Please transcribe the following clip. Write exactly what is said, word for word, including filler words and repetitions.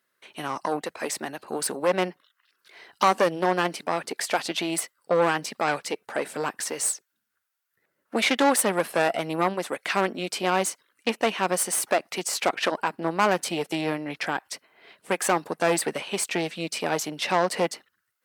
in our older postmenopausal women, other non-antibiotic strategies, or antibiotic prophylaxis. We should also refer anyone with recurrent U T Is if they have a suspected structural abnormality of the urinary tract, for example those with a history of U T Is in childhood,